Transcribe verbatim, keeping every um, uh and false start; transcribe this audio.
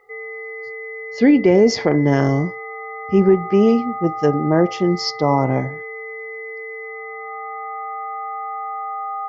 Three days from now, he would be with the merchant's daughter.